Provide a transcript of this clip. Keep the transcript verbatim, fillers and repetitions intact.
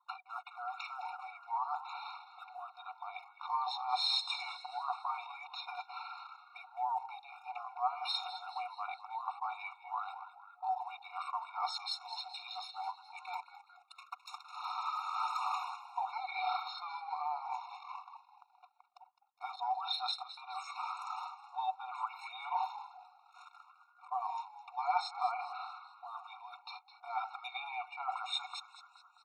I, I can actually really watch the more that it might cause us to glorify you, to be more obedient in our lives, that we might glorify you more in all that we do. For we ask these things in Jesus' name. Amen. Okay, so um, as always, just a bit of a little bit of review from last time, where we looked at the beginning of chapter six.